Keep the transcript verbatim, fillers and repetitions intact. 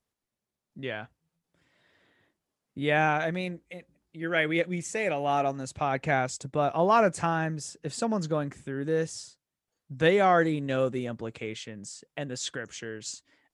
Yeah. Yeah. I mean, it, you're right. We, we say it a lot on this podcast, but a lot of times if someone's going through this, they already know the implications and the scriptures